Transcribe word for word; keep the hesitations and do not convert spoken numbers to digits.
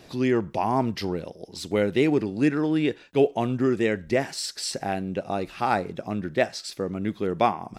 nuclear bomb drills where they would literally go under their desks and like hide under desks from a nuclear bomb.